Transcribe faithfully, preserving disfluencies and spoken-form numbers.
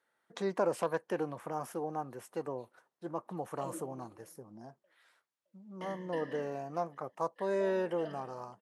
聞いたら喋ってるのフランス語なんですけど、字幕もフランス語なんですよね。なので、なんか例えるなら、